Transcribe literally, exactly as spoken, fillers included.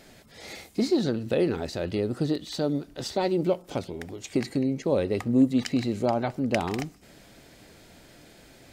This is a very nice idea because it's um, a sliding block puzzle which kids can enjoy. They can move these pieces round up and down.